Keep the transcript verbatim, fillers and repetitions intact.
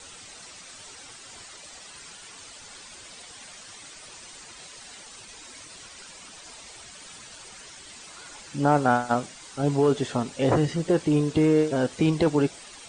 না না, আমি বলছি শোন, এসএসসি তে তিনটে আহ, তিনটে পরীক্ষা